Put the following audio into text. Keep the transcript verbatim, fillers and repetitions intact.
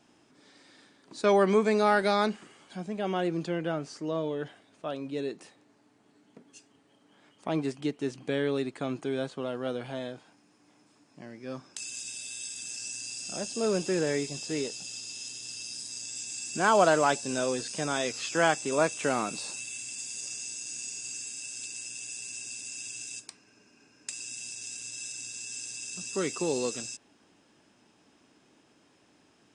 So we're moving argon. I think I might even turn it down slower if I can get it. If I can just get this barely to come through, that's what I'd rather have. There we go. Oh, it's moving through there, you can see it. Now what I'd like to know is, can I extract electrons? That's pretty cool looking.